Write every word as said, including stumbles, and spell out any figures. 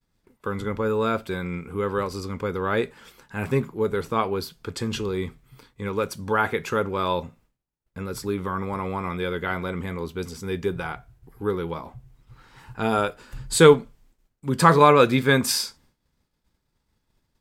Burns going to play the left, and whoever else is going to play the right. And I think what their thought was potentially, you know, let's bracket Treadwell and let's leave Vern one-on-one on the other guy and let him handle his business. And they did that really well. Uh, so we talked a lot about defense.